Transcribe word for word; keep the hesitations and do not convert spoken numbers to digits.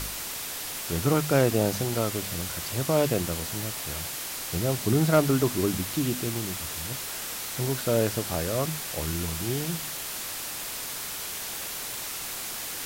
왜 그럴까에 대한 생각을 저는 같이 해봐야 된다고 생각해요. 왜냐하면 보는 사람들도 그걸 느끼기 때문이거든요. 한국 사회에서 과연 언론이